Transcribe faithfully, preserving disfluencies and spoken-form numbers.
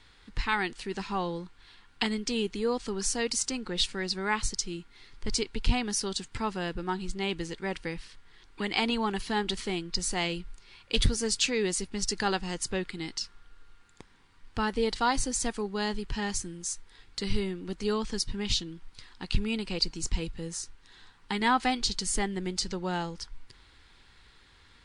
apparent through the whole, and indeed the author was so distinguished for his veracity that it became a sort of proverb among his neighbours at Redriff, when any one affirmed a thing, to say, it was as true as if Mr. Gulliver had spoken it. By the advice of several worthy persons, to whom, with the author's permission, I communicated these papers, I now venture to send them into the world.